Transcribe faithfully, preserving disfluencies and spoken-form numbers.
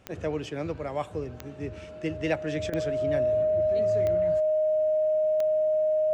Está evolucionando por abajo de, de, de, de las proyecciones originales.